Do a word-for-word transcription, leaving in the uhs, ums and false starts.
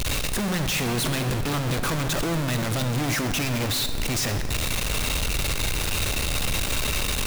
Fu Manchu has made the blunder common to all men of unusual genius, he said.